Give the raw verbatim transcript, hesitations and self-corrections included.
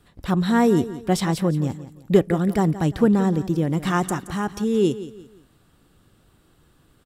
ทำให้ประชาชนเนี่ยเดือดร้อนกันไปทั่วหน้าเลยทีเดียวนะคะจากภาพที่